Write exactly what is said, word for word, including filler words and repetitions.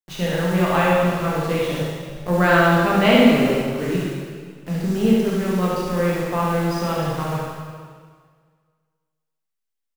a real eye-opening conversation around how many live in grief. And to me, it's a real love story of a father and son and how